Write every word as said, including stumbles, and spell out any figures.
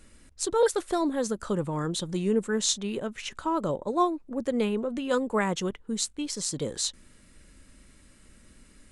Suppose the film has the coat of arms of the University of Chicago, along with the name of the young graduate whose thesis it is.